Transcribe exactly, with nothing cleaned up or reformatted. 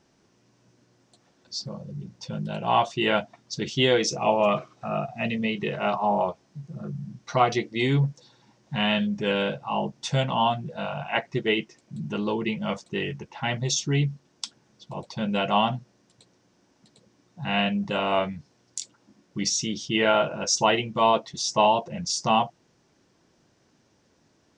So let me turn that off here. So here is our uh, animated uh, our uh, project view, and uh, I'll turn on uh, activate the loading of the the time history. So I'll turn that on, and um, we see here a sliding bar to start and stop.